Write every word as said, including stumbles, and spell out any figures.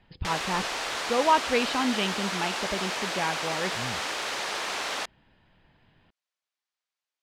this podcast, go watch Rayshon Jenkins mic'd up against the Jaguars. Mm.